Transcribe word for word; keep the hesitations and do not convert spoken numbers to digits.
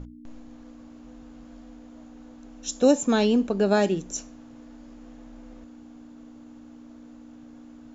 что с моим поговорить